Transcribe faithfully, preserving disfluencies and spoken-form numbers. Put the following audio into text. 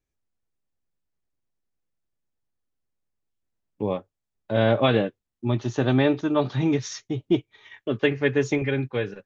Boa. Ah, olha, muito sinceramente, não tenho assim, não tenho feito assim grande coisa.